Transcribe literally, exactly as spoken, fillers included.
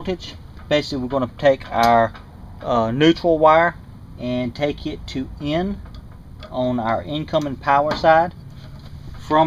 voltage. Basically, we're going to take our uh, neutral wire and take it to N on our incoming power side.